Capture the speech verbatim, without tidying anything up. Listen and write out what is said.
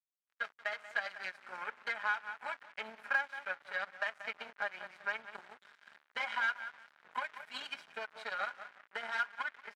The west side is good. They have good infrastructure, best sitting arrangement too. They have good fee structure. They have good